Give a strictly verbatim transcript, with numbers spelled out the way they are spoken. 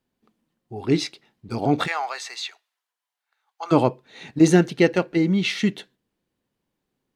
au risque de rentrer en récession. En Europe, les indicateurs P M I chutent.